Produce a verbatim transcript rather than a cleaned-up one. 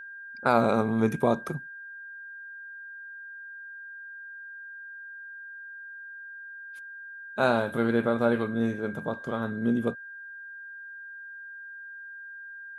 Ah, ventiquattro. Eh, preferirei parlare con me di trentaquattro anni. Me di...